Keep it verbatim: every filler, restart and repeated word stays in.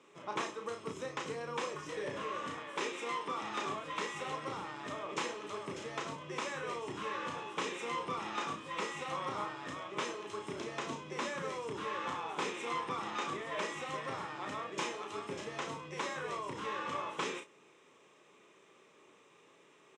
I had to represent Ghetto West. Yeah. It's alright, it's alright. You're dealing with the ghetto business. Yeah. It's alright, it's alright. You're dealing with the ghetto business. Yeah. It's alright, it's alright. You're dealing with the ghetto business.